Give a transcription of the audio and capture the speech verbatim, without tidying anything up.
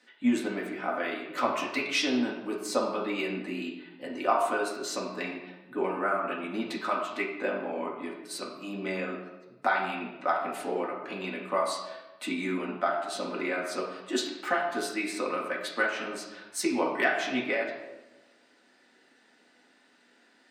Use them if you have a contradiction with somebody in the in the office. There's something going around and you need to contradict them, or you have some email banging back and forth or pinging across to you and back to somebody else. So just practice these sort of expressions, see what reaction you get.